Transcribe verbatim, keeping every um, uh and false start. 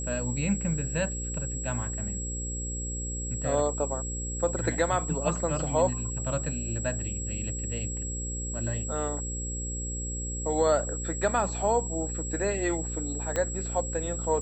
ف ويمكن بالذات في فترة الجامعة كمان. انت إيه اه رأيك؟ طبعا، فترة يعني الجامعة يمكن بتبقى اصلا اكتر من صحاب. الفترات اللي بدري زي الابتدائي وكده، ولا ايه؟ اه، هو في الجامعة صحاب، وفي ابتدائي وفي الحاجات دي صحاب تانيين خالص.